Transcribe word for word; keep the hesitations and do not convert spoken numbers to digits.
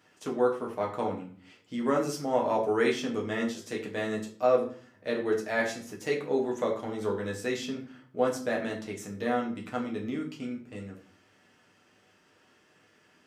to work for Falcone. He runs a small operation but manages to take advantage of Edward's actions to take over Falcone's organization once Batman takes him down, becoming the new kingpin.